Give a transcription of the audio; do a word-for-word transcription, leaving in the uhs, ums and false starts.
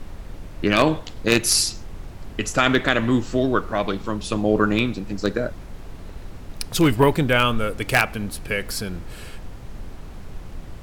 you know, it's it's time to kind of move forward probably from some older names and things like that. So we've broken down the, the captain's picks, and